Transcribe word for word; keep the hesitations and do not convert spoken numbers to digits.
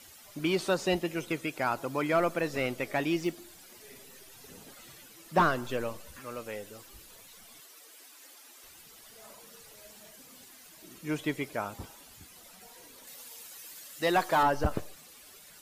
Bisso assente giustificato. Bogliolo presente. Calisi. D'Angelo. Non lo vedo. Giustificato. Della Casa.